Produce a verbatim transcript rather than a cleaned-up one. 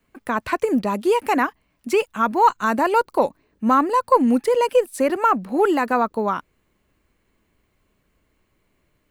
ᱠᱟᱛᱷᱟᱛᱮᱧ ᱨᱟᱹᱜᱤ ᱟᱠᱟᱱᱟ ᱡᱮ ᱟᱵᱚᱣᱟᱜ ᱟᱫᱟᱞᱚᱛ ᱠᱚ ᱢᱟᱢᱞᱟ ᱠᱚ ᱢᱩᱪᱟᱹᱫ ᱞᱟᱹᱜᱤᱫ ᱥᱮᱨᱢᱟ ᱵᱷᱩᱨ ᱞᱟᱜᱟᱣ ᱟᱠᱚᱣᱟ ᱾